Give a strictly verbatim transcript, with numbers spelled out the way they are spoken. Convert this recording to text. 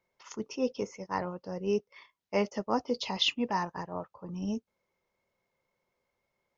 فوتی کسی قرار دارید ارتباط چشمی برقرار کنید؟